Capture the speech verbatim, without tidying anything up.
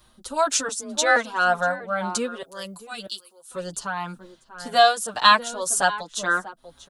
The tortures endured, however, were indubitably quite equal for the time to those of actual sepulture,